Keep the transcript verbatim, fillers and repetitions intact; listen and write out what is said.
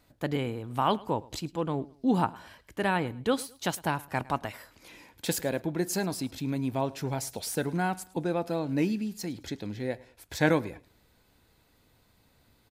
tedy valko-příponou uha, která je dost častá v Karpatech. V České republice nosí příjmení valčuha sto sedmnáct obyvatel, nejvíce jich přitom žije v Přerově.